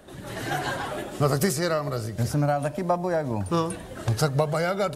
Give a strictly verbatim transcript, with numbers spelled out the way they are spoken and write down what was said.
No tak ty si hrál mrazík. Já jsem hrál taky Babu Jagu. No. No tak Baba Jaga.